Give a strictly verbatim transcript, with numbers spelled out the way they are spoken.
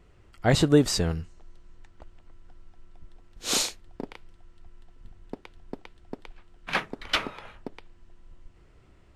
I should leave soon.